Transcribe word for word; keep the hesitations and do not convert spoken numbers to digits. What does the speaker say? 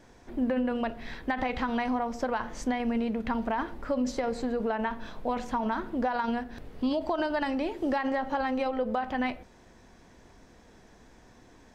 दोनदोंमोन नाथाय थांनाय हराव सोरबा सिनाय मोनि दुथांफ्रा खोमसियाव सुजुग लाना अर सावना गालाङो मख'नो गोनांदि गान्जा फालांगियाव लोब्बा थानाय